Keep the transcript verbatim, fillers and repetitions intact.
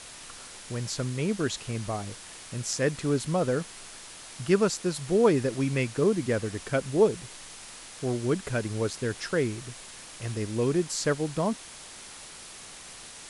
When some neighbors came by and said to his mother, "Give us this boy that we may go together to cut wood," for wood cutting was their trade, and they loaded several donkeys